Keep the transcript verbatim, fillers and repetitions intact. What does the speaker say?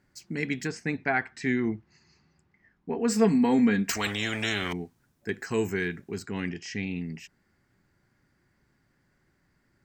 maybe just think back to what was the moment when you knew that COVID was going to change?